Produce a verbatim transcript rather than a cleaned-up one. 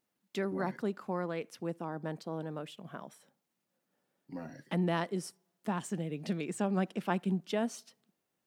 directly right. correlates with our mental and emotional health. Right. And that is fascinating to me. So I'm like, if I can just